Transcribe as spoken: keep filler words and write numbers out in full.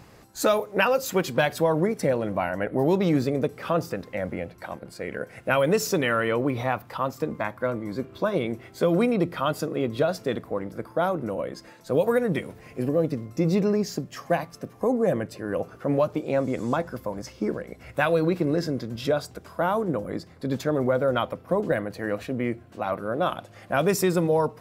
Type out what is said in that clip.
So now let's switch back to our retail environment where we'll be using the constant ambient compensator. Now in this scenario, we have constant background music playing, so we need to constantly adjust it according to the crowd noise. So what we're going to do is we're going to digitally subtract the program material from what the ambient microphone is hearing. That way we can listen to just the crowd noise to determine whether or not the program material should be louder or not. Now this is a more